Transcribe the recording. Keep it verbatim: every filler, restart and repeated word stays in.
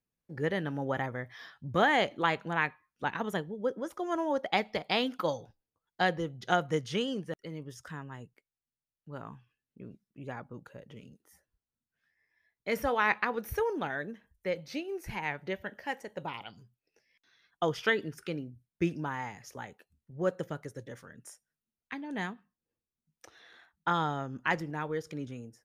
good in 'em or whatever. But, like, when I like, I was like, "What what what's going on with at the ankle of the of the jeans?" And it was kinda like, "Well, you you got bootcut jeans." And so I I would soon learn that jeans have different cuts at the bottom. Oh, straight and skinny beat my ass, like, what the fuck is the difference? I know now. Um, I do not wear skinny jeans.